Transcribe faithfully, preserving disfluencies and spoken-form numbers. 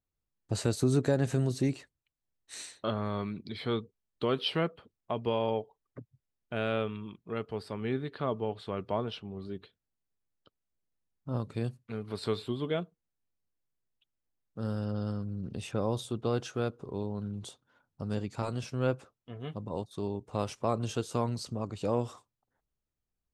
Was hörst du so gerne für Musik? Ähm, ich höre Deutschrap, aber auch ähm, Rap aus Amerika, aber auch so albanische Musik. Ah, okay. Äh, Was hörst du so gern? Ähm, ich höre auch so Deutschrap und amerikanischen Rap, Mhm. aber auch so ein paar spanische Songs mag ich auch.